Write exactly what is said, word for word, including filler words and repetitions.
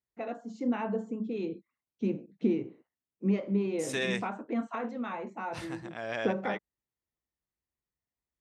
quero assistir nada assim que, que, que me, me, me faça pensar demais, sabe? É, vai ficar